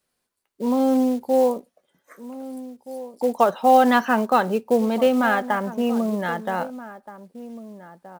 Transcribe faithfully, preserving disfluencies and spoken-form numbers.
มึง กู มึง กู กูขอโทษนะ ครั้งก่อนที่กูไม่ได้มาตามที่มึงนัดอะ